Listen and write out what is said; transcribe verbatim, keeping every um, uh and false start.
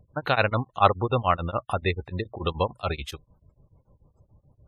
കാരണം അർബുദമാണെന്ന് അദ്ദേഹത്തിന്റെ കുടുംബം അറിയിച്ചു.